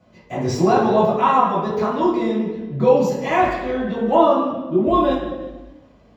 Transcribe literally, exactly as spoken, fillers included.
And this level of Abba B'Tanugim goes after the one, the woman